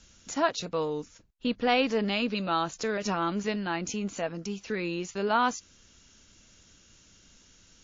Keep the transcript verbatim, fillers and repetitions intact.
Touchables. He played a Navy Master-at-Arms in nineteen seventy-three's The Last